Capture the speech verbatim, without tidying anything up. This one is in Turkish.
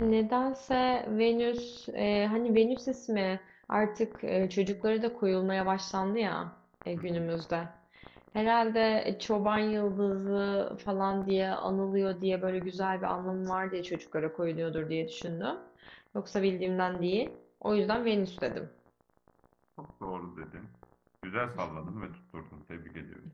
Nedense Venüs, e, hani Venüs ismi artık e, çocuklara da koyulmaya başlandı ya e, günümüzde. Herhalde çoban yıldızı falan diye anılıyor diye böyle güzel bir anlamı var diye çocuklara koyuluyordur diye düşündüm. Yoksa bildiğimden değil. O yüzden Venüs dedim. Çok doğru dedin. Güzel salladın ve tutturdun. Tebrik ediyorum.